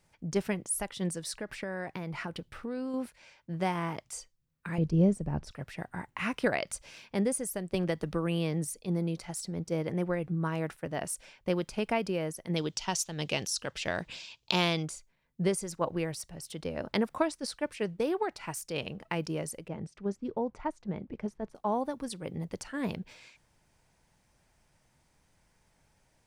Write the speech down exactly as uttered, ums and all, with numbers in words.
different sections of Scripture and how to prove that our ideas about Scripture are accurate. And this is something that the Bereans in the New Testament did, and they were admired for this. They would take ideas and they would test them against Scripture. And this is what we are supposed to do. And of course, the Scripture they were testing ideas against was the Old Testament, because that's all that was written at the time.